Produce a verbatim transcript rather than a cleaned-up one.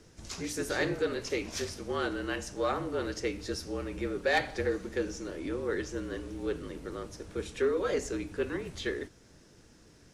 She says, I'm going to take just one. And I said, well, I'm going to take just one and give it back to her because it's not yours. And then he wouldn't leave her alone, so I pushed her away so he couldn't reach her.